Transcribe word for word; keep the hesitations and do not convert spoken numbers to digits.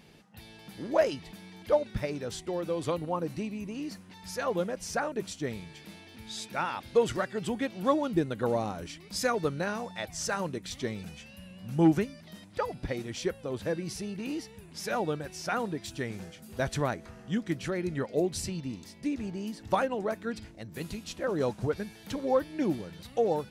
Wait! Don't pay to store those unwanted D V Ds. Sell them at Sound Exchange. Stop! Those records will get ruined in the garage. Sell them now at Sound Exchange. Moving? Don't pay to ship those heavy C Ds. Sell them at Sound Exchange. That's right. You can trade in your old C Ds, D V Ds, vinyl records, and vintage stereo equipment toward new ones, or